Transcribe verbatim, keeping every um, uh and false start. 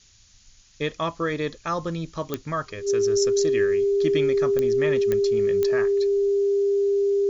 It operated Albany Public Markets as a subsidiary, keeping the company's management team intact.